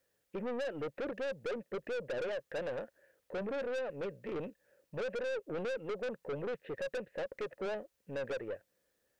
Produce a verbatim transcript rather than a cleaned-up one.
ᱤᱧᱤᱧ ᱞᱩᱛᱩᱨ ᱜᱮ ᱵᱟᱹᱧ ᱯᱟᱹᱛᱭᱟᱹᱣ ᱫᱟᱲᱮᱭᱟᱜ ᱠᱟᱱᱟ ᱠᱩᱢᱲᱩ ᱨᱮᱭᱟᱜ ᱢᱤᱫ ᱫᱤᱱ ᱢᱩᱫᱽᱨᱮ ᱩᱱᱟᱹᱜ ᱞᱚᱜᱚᱱ ᱠᱩᱢᱲᱩ ᱪᱤᱠᱟᱹᱛᱮᱢ ᱥᱟᱵ ᱠᱮᱫ ᱠᱚᱣᱟ ᱱᱟᱜᱟᱨᱤᱭᱟᱹ?